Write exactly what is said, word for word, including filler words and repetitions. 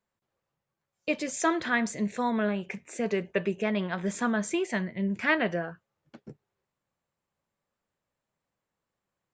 It is sometimes informally considered the beginning of the summer season in Canada.